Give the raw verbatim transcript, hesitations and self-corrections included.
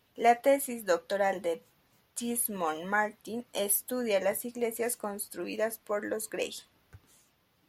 La tesis doctoral de Desmond Martin estudia las iglesias construidas por los Grey.